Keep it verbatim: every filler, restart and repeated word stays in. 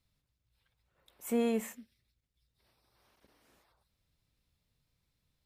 Sí, s-